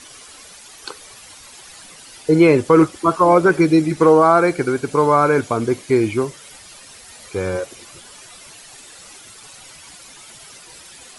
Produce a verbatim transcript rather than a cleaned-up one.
E niente, poi l'ultima cosa che devi provare, che dovete provare, è il pan de queijo, che è